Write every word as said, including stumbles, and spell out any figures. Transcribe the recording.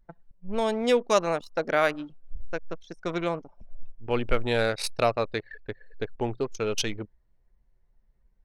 No, nie układa nam się ta gra i tak to wszystko wygląda. Boli pewnie strata tych, tych, tych punktów, czy raczej ich